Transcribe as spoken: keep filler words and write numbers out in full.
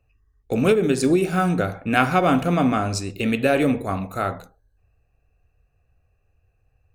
Omwebembezi w'ihanga naha abantu amamanzi emidaali omu kwa mukaaga.